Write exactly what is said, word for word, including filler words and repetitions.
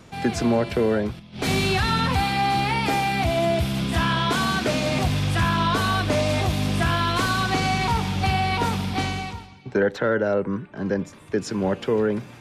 Did some more touring. Did our third album and then did some more touring.